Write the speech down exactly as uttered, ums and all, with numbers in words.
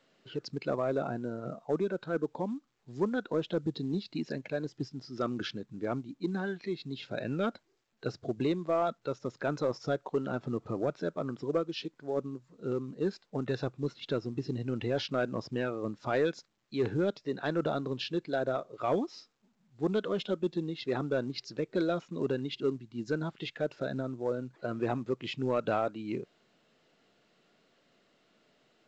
ich jetzt mittlerweile eine Audiodatei bekommen. Wundert euch da bitte nicht, die ist ein kleines bisschen zusammengeschnitten. Wir haben die inhaltlich nicht verändert. Das Problem war, dass das Ganze aus Zeitgründen einfach nur per WhatsApp an uns rübergeschickt worden ähm, ist und deshalb musste ich da so ein bisschen hin und her schneiden aus mehreren Files. Ihr hört den ein oder anderen Schnitt leider raus. Wundert euch da bitte nicht, wir haben da nichts weggelassen oder nicht irgendwie die Sinnhaftigkeit verändern wollen. Ähm, wir haben wirklich nur da die